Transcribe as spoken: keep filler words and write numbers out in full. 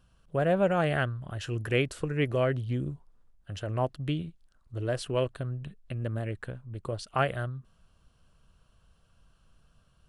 Wherever I am, I shall gratefully regard you, and shall not be the less welcomed in America, because I am